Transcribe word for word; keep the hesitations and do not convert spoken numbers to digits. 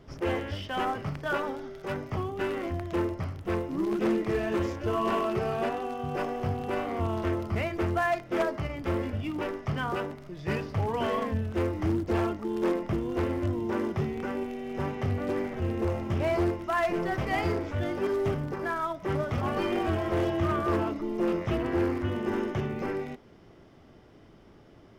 Short store, oh yeah. Rudy gets started. Can't fight against the youth now, cause it's wrong. You got good, Rudy. Can't fight against the youth now, cause it's wrong.